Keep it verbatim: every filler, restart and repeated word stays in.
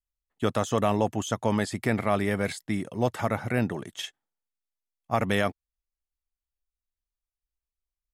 jota sodan lopussa komesi kenraali-eversti Lothar Rendulic. Armeijan